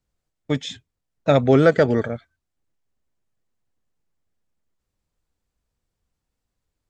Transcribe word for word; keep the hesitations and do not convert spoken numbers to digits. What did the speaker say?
कुछ आ, बोलना क्या बोल रहा